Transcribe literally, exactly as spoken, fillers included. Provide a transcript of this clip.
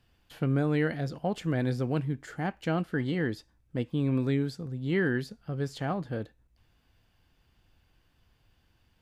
Familiar as Ultraman is the one who trapped John for years, making him lose years of his childhood.